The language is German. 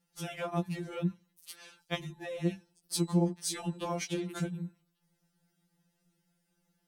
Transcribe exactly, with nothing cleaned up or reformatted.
Träger angehören, eine Nähe zur Korruption darstellen können.